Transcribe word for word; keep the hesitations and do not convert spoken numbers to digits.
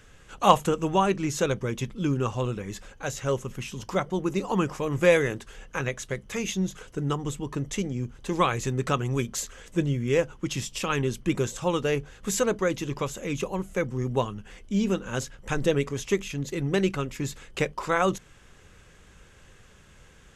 After the widely celebrated lunar holidays, as health officials grapple with the Omicron variant and expectations the numbers will continue to rise in the coming weeks. The New Year, which is China's biggest holiday, was celebrated across Asia on February first, even as pandemic restrictions in many countries kept crowds